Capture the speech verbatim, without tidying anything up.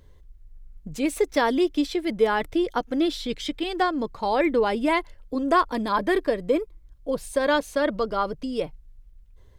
जिस चाल्ली किश विद्यार्थी अपने शिक्षकें दा मखौल डुआइयै उं'दा अनादर करदे न, ओह् सरासर बगावती ऐ।